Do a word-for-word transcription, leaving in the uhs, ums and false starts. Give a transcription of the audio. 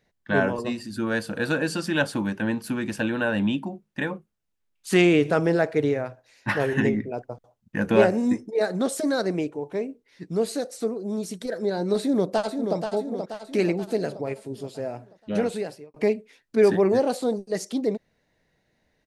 Ni Claro, sí, modo. sí sube eso. Eso, eso sí la sube. También sube que salió una de Miku, creo. Sí, también la quería. La Linda y Plata. Ya Mira, todas. n- Sí. mira, no sé nada de Mico, ¿ok? No sé absolu- ni siquiera, mira, no soy un otaku tampoco que le gusten las waifus, o sea, yo no Claro. soy así, ¿ok? Pero Sí. por alguna razón la skin de